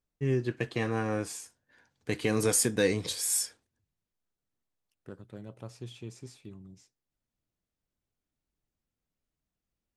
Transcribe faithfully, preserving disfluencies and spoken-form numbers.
E de pequenas, pequenos acidentes. Pior que eu tô ainda pra assistir esses filmes.